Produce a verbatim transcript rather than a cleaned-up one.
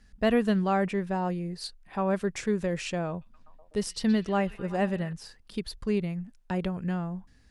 better than larger values, however true their show. This timid life of evidence keeps pleading, I don't know.